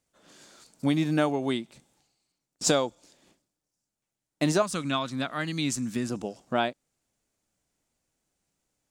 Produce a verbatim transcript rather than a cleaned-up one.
We need to know we're weak. So, and he's also acknowledging that our enemy is invisible, right?